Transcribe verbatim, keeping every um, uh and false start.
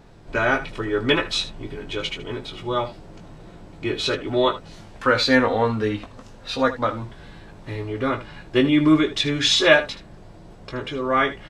that for your minutes. You can adjust your minutes as well. Get it set you want. Press in on the select button and you're done. Then you move it to set. Turn it to the right.